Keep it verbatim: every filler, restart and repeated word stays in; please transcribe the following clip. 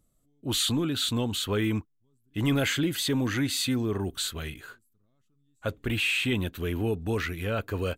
уснули сном своим, и не нашли все мужи силы рук своих. От прещения Твоего, Боже Иакова,